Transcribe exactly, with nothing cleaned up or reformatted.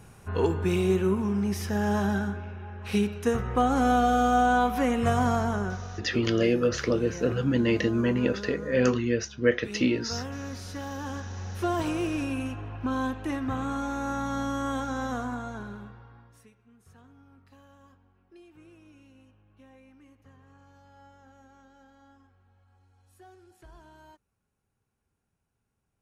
Between labor, Sluggoth eliminated many of the earliest racketeers.